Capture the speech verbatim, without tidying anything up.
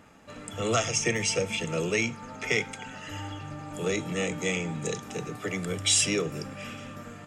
The last interception, a late pick late in that game that, that pretty much sealed it.